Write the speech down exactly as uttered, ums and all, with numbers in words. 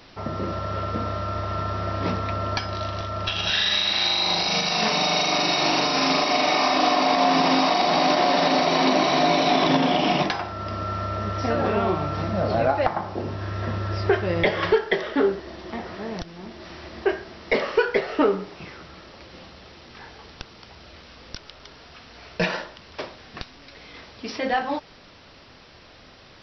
Tu sais d'avance